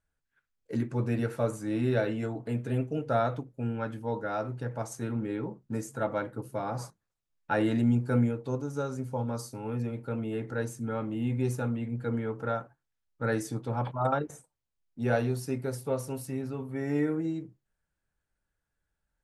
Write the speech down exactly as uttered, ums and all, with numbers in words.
ele poderia fazer. Aí eu entrei em contato com um advogado que é parceiro meu nesse trabalho que eu faço. Aí ele me encaminhou todas as informações, eu encaminhei para esse meu amigo, e esse amigo encaminhou para para esse outro rapaz. E aí eu sei que a situação se resolveu e